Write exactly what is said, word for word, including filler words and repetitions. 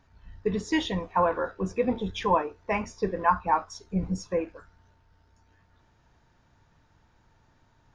The decision, however, was given to Choi thanks to the knockouts in his favor.